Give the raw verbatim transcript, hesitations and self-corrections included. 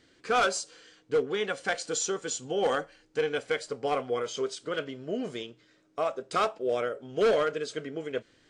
because the wind affects the surface more than it affects the bottom water. So it's going to be moving uh, the top water more than it's going to be moving the